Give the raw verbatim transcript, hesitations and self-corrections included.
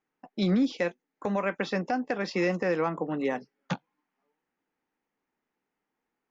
Y Níger como representante residente del Banco Mundial.